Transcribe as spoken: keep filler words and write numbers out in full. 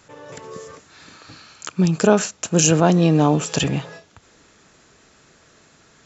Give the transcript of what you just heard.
майнкрафт выживание на острове